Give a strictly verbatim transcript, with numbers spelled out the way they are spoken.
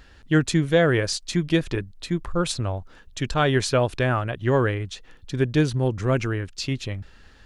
You're too various, too gifted, too personal to tie yourself down at your age to the dismal drudgery of teaching.